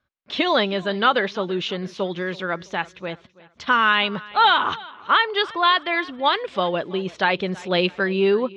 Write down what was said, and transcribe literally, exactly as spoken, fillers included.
Killing is another solution soldiers are obsessed with. Time. Ugh! I'm just glad there's one foe at least I can slay for you.